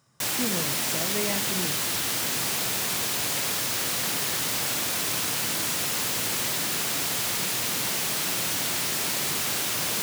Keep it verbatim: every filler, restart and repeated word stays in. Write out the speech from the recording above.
Saturday afternoon.